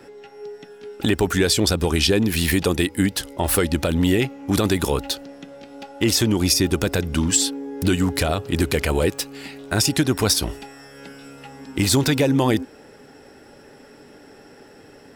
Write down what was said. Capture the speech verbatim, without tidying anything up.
Les populations aborigènes vivaient dans des huttes en feuilles de palmier ou dans des grottes. Ils se nourrissaient de patates douces, de yucca et de cacahuètes, ainsi que de poissons. Ils ont également été